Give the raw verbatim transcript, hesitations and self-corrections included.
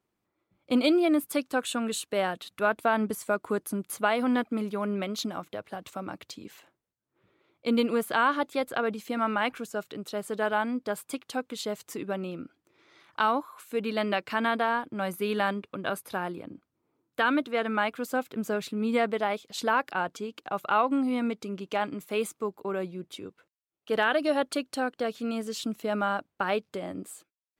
In Indien ist TikTok schon gesperrt. Dort waren bis vor kurzem zweihundert Millionen Menschen auf der Plattform aktiv. In den U S A hat jetzt aber die Firma Microsoft Interesse daran, das TikTok-Geschäft zu übernehmen. Auch für die Länder Kanada, Neuseeland und Australien. Damit werde Microsoft im Social-Media-Bereich schlagartig auf Augenhöhe mit den Giganten Facebook oder YouTube. Gerade gehört TikTok der chinesischen Firma ByteDance.